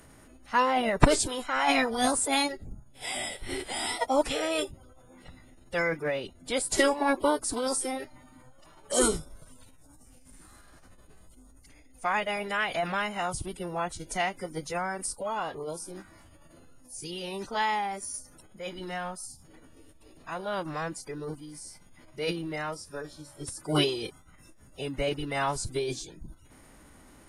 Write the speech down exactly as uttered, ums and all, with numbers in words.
Higher, push me higher, Wilson. Okay. Third grade. Just two more books, Wilson. Ugh. Friday night at my house, we can watch Attack of the Giant Squad, Wilson. See you in class, Baby Mouse. I love monster movies. Baby Mouse versus the Squid in Baby Mouse Vision.